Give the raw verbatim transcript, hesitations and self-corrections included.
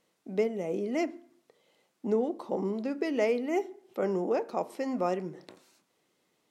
Beleile. Nå kom du, Beleile, for nå er kaffen varm.